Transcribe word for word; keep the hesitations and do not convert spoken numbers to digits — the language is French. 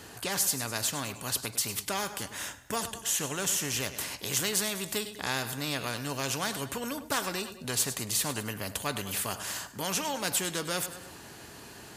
podcast Innovation et Prospective Talk porte sur le sujet. Et je les invite à venir nous rejoindre pour nous parler de cette édition deux mille vingt-trois de l'I F A. Bonjour Mathieu Deboeuf.